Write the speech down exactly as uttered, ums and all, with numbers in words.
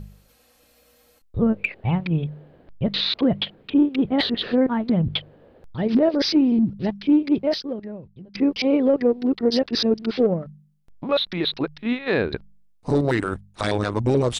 Look, Andy. It's split. T V S is her ident. I've never seen that T V S logo in the two K logo bloopers episode before. Must be a split T V S. Oh waiter, I'll have a bowl of